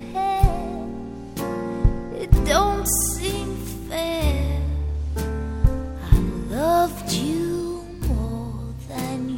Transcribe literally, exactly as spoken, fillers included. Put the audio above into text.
It don't seem fair. I loved you more than